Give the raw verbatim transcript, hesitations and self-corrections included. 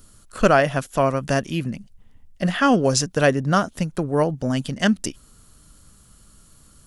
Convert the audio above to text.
could I have thought of that evening? And how was it that I did not think the world blank and empty?